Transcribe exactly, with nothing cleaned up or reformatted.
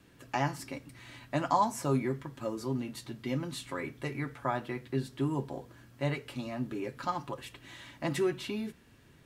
asking. And also your proposal needs to demonstrate that your project is doable, that it can be accomplished. And to achieve